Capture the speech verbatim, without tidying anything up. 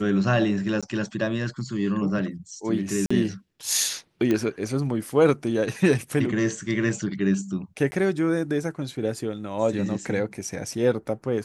Lo de los aliens, que las, que las pirámides construyeron los aliens. ¿Tú qué Uy, crees de sí. eso? Uy, eso, eso es muy fuerte. Y hay, y hay ¿Qué pelu- crees, qué crees tú? ¿Qué crees tú? ¿Qué creo yo de, de esa conspiración? No, yo Sí, sí, no creo sí. que sea cierta, pues.